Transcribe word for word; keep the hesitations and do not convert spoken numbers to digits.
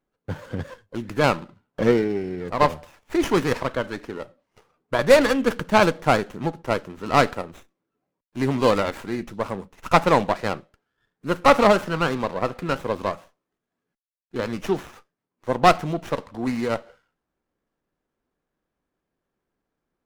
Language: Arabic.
القدام. اي عرفت في شوي زي حركات زي كذا. بعدين عندك قتال التايتن، مو بالتايتنز، الايكونز اللي هم ذولا عفريت وبهموت يتقاتلون باحيان. اللي تقاتلوا هذا سينمائي مره، هذا كنا رزراس يعني تشوف ضرباتهم مو بشرط قويه،